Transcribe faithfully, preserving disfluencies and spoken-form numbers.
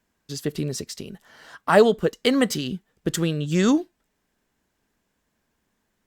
verses fifteen to sixteen. I will put enmity between you